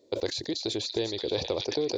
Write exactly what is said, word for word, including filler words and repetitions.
Võetakse küttesüsteemiga tehtavate tööde